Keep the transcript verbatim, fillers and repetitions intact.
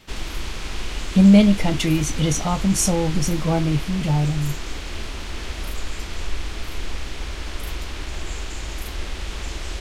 In many countries, it is often sold as a gourmet food item.